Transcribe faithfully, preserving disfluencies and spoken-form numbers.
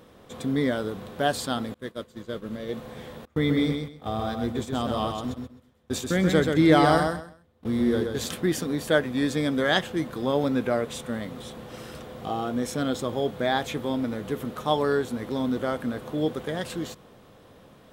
to me, are the best sounding pickups he's ever made. Creamy, uh, and they just sound awesome. The strings are D R. We uh, just recently started using them. They're actually glow-in-the-dark strings. Uh, and they sent us a whole batch of them, and they're different colors, and they glow in the dark, and they're cool, but they actually